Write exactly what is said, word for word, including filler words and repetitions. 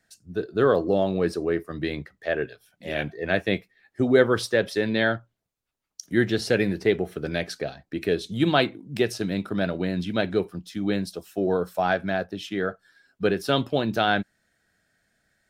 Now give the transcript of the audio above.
th- they're a long ways away from being competitive. Yeah. And, and I think whoever steps in there, you're just setting the table for the next guy, because you might get some incremental wins. You might go from two wins to four or five, Matt, this year. But at some point in time,